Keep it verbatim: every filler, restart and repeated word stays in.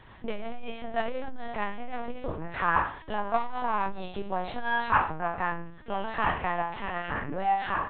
เดี๋ยวยังมีเราดำเนินการให้เร็วที่สุดนะคะแล้วก็มีโปรโมชั่นค่ะสำหรับการลดราคาการรับประทานอาหารด้วยค่ะ